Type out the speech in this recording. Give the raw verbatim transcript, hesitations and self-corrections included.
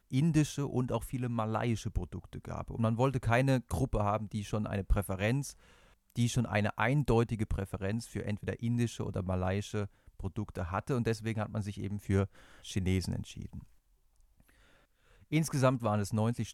indische und auch viele malaiische Produkte gab. Und man wollte keine Gruppe haben, die schon eine Präferenz, die schon eine eindeutige Präferenz für entweder indische oder malaiische Produkte hatte. Und deswegen hat man sich eben für Chinesen entschieden. Insgesamt waren es neunzig